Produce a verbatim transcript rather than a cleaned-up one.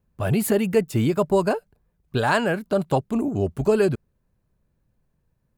పని సరిగ్గా చెయ్యకపోగా ప్లానర్ తన తప్పును ఒప్పుకోలేదు.